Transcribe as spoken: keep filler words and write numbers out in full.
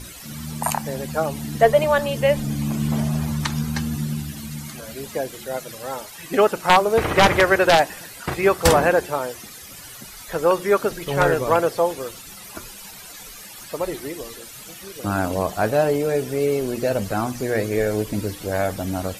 There they come. Does anyone need this? No, these guys are driving around. You know what the problem is? You got to get rid of that vehicle ahead of time. Because those vehicles be Don't trying to run it. us over. Somebody's reloading. reloading. Alright, well, I got a U A V. We got a bounty right here. We can just grab and not us